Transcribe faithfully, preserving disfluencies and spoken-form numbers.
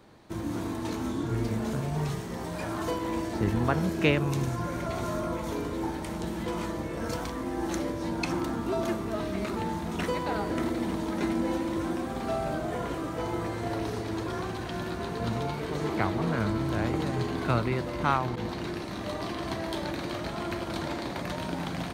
Tiệm bánh kem. Cổng nè để Koreatown.